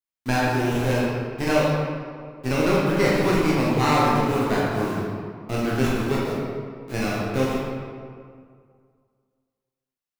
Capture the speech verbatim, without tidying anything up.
Matt said, you know, you know, don't forget, it wasn't even allowed in the quarterback room under Mister Whipple. You know, don't